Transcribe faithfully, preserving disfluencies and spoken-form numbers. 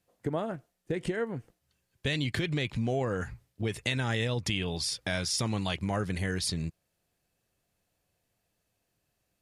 Come on. Take care of them. Ben, you could make more with N I L deals as someone like Marvin Harrison.